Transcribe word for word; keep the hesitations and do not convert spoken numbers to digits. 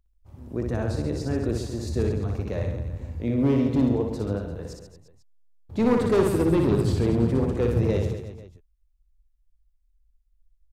with dowsing. It's no good just doing it like a game. You really do want to learn this. Do you want to go for the middle of the stream, or do you want to go for the edge?